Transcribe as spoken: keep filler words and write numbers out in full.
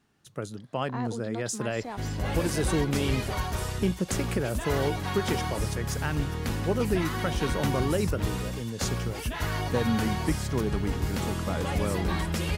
President Biden was there yesterday. What does this all mean, in particular, for British politics, and what are the pressures on the Labour leader in this situation? Then the big story of the week we're going to talk about as well is